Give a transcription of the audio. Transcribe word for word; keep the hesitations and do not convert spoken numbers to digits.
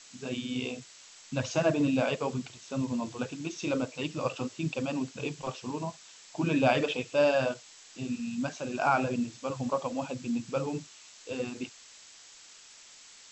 زي نفسنا بين اللاعيبه وبين كريستيانو رونالدو. لكن ميسي لما تلاقيه في الارجنتين كمان وتلاقيه في برشلونه، كل اللاعيبه شايفاه المثل الاعلى بالنسبه لهم، رقم واحد بالنسبه لهم. آه،